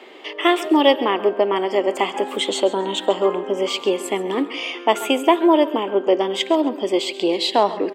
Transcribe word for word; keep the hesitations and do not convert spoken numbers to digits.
هفت مورد مربوط به مناطق تحت پوشش دانشگاه علوم پزشکی سمنان و سیزده مورد مربوط به دانشگاه علوم پزشکی شاهرود.